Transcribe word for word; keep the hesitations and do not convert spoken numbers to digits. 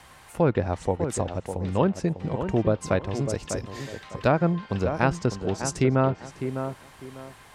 Folge hervorgezaubert vom neunzehnten Oktober zweitausendsechzehn. Und darin unser erstes großes Thema: